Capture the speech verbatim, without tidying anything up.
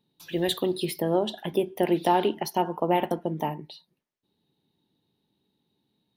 Per als primers conquistadors, aquest territori estava cobert de pantans.